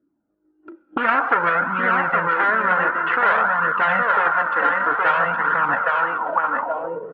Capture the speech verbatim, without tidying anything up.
He also wrote nearly the entire run of Troy, Dinosaur Hunters for Valley Comics.